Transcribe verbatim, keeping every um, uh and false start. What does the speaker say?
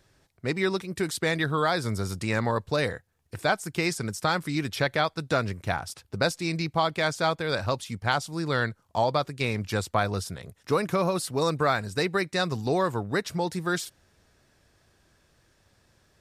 Maybe you're looking to expand your horizons as a D M or a player. If that's the case, then it's time for you to check out the Dungeon Cast, the best D and D podcast out there that helps you passively learn all about the game just by listening. Join co-hosts Will and Brian as they break down the lore of a rich multiverse